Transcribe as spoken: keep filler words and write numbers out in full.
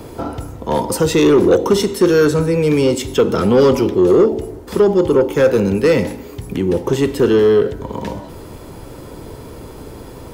어, 사실 워크시트를 선생님이 직접 나누어주고 풀어보도록 해야 되는데 이 워크시트를 어,